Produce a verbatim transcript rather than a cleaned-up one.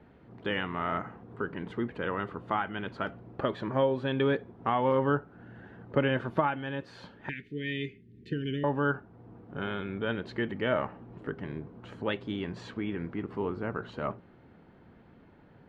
damn uh, freaking sweet potato in for five minutes. I poked some holes into it all over, put it in for five minutes, halfway, turn it over, and then it's good to go. Freaking flaky and sweet and beautiful as ever. So